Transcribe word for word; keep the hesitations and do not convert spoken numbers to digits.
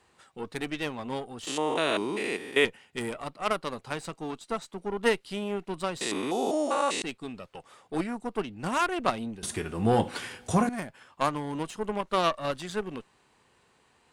テレビ電話の使用で、えー、新たな対策を打ち出すところで金融と財政を回していくんだということになればいいんですけれども、これね、あの後ほどまた ジーセブン の